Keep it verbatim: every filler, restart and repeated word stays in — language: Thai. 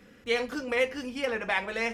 เตียงครึ่งเมตรครึ่งเหี้ยเลยนะแบ่งไปเลย